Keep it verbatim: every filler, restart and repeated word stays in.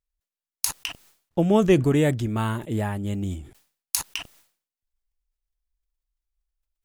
Ũmũthĩ ngũrĩa ngima ya nyeni.